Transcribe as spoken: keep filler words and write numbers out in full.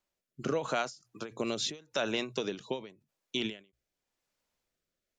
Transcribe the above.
Rojas reconoció el talento del joven y le animó.